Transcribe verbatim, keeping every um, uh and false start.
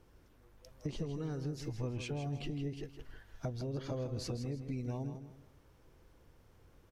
یک نمونه از این سفارش‌ها آنکه یک ابزار خبررسانی بی‌نام